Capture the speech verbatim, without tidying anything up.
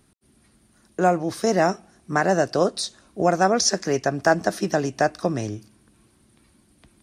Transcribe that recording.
L'Albufera, mare de tots, guardava el secret amb tanta fidelitat com ell.